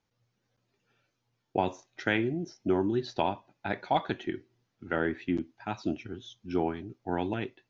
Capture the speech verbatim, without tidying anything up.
Whilst trains normally stop at Cockatoo, very few passengers join or alight.